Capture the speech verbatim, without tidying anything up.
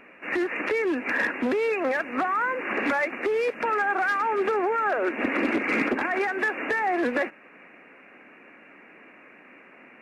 is still being advanced by people around the world. I understand that